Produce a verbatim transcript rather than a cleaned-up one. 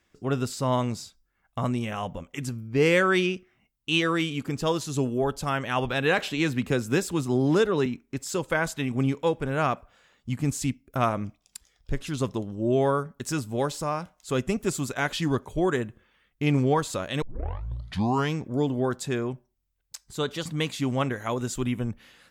What are the songs on the album? It's very eerie. You can tell this is a wartime album, and it actually is, because this was literally, it's so fascinating. When you open it up, you can see um, pictures of the war. It says Warsaw, so I think this was actually recorded in Warsaw and it, during World War Two. So it just makes you wonder how this would even